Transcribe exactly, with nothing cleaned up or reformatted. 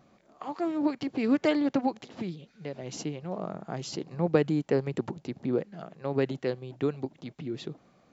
how come you book T P who tell you to book T P then I say no uh, I said nobody tell me to book T P what uh, nobody tell me don't book T P also